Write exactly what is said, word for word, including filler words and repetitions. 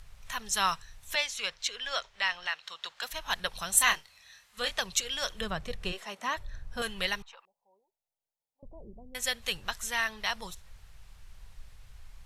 thăm dò, phê duyệt trữ lượng đang làm thủ tục cấp phép hoạt động khoáng sản, với tổng trữ lượng đưa vào thiết kế khai thác hơn mười lăm triệu mét khối. Ủy ban nhân dân tỉnh Bắc Giang đã bổ